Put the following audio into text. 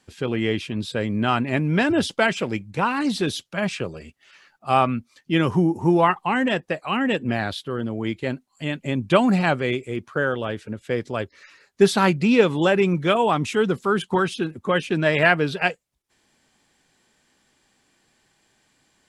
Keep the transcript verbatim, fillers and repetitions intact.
affiliation, say none, and men especially, guys especially, um, you know, who who are aren't at the aren't at mass during the weekend and and don't have a a prayer life and a faith life. This idea of letting go, I'm sure the first question question they have is, I,